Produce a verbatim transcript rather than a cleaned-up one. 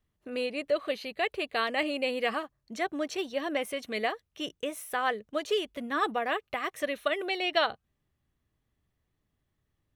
मेरी तो खुशी का ठिकाना ही नहीं रहा जब मुझे यह मैसेज मिला कि इस साल मुझे इतना बड़ा टैक्स रिफंड मिलेगा।